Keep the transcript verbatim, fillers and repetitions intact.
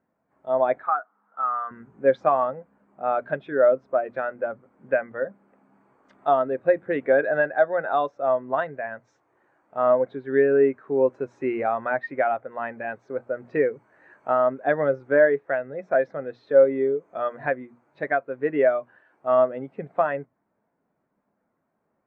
Um, I caught um, their song, uh, Country Roads by John De- Denver. Um, they played pretty good, and then everyone else um, line danced, uh, which was really cool to see. Um, I actually got up and line danced with them too. Um, everyone was very friendly, so I just wanted to show you, um, have you check out the video, um, and you can find